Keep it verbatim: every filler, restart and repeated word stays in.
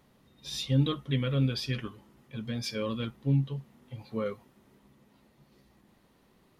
Siendo el primero en decirlo, el vencedor del punto en juego.